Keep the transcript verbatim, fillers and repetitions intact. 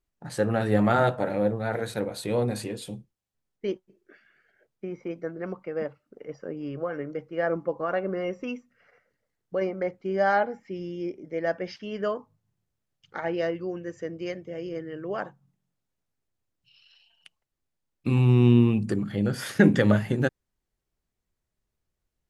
hacer unas llamadas para ver unas reservaciones y eso. Sí, sí, sí, tendremos que ver eso y bueno, investigar un poco. Ahora que me decís, voy a investigar si del apellido hay algún descendiente ahí en el lugar. Mm, ¿te imaginas? ¿Te imaginas?